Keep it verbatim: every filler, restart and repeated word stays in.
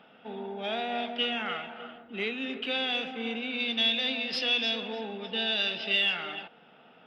واقع للكافرين ليس له دافع